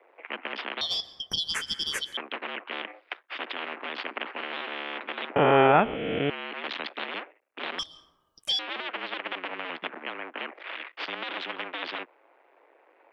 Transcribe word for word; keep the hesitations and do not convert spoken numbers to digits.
Ah. Eso estaría bien. Eso es lo que tampoco me gusta especialmente. Sí me resulta interesante.